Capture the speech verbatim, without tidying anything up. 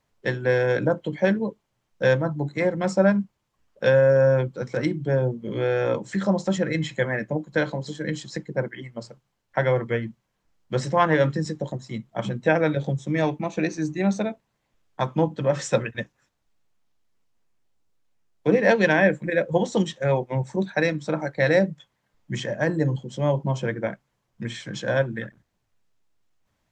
اللابتوب حلو، آه، ماك بوك اير مثلا، آه، هتلاقيه ب... ب... وفي خمستاشر انش كمان. انت ممكن تلاقي خمستاشر انش بسكه اربعين مثلا، حاجه و40. بس طبعا هيبقى ميتين وستة وخمسين، عشان تعلى ل خمسمية واتناشر اس اس دي مثلا هتنط بقى في السبعينات. قليل قوي، انا عارف قليل قوي. هو بص، مش هو المفروض حاليا بصراحه كلاب مش اقل من خمسمية واتناشر يا جدعان، مش مش اقل يعني.